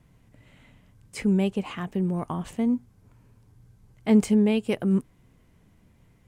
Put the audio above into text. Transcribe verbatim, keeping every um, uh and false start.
to make it happen more often and to make it a,